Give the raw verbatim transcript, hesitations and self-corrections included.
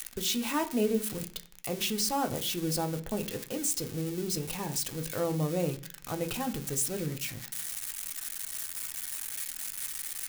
but she had native wit, and she saw that she was on the point of instantly losing caste with Earl Moray on account of this literature.